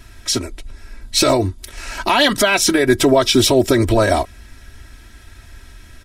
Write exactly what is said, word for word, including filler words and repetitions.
accident. So I am fascinated to watch this whole thing play out.